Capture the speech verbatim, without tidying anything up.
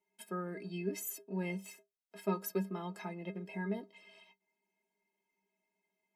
for use with folks with mild cognitive impairment.